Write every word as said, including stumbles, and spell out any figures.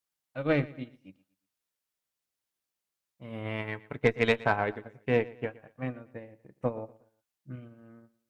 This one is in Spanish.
Algo difícil. Eh, porque sí le sabe, yo pensé que que iba a ser menos de de todo. Mm.